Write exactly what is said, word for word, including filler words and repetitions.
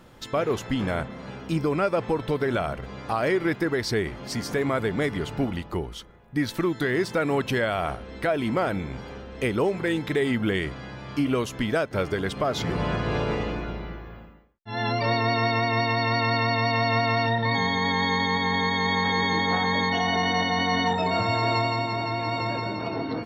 Amparo Ospina y donada por Todelar a R T V C, Sistema de Medios Públicos. Disfrute esta noche a Calimán, El Hombre Increíble y Los Piratas del Espacio.